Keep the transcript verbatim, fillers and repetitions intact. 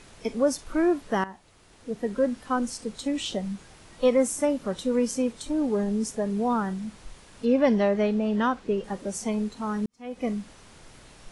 It was proved that, with a good constitution, it is safer to receive two wounds than one, even though they may not be at the same time taken.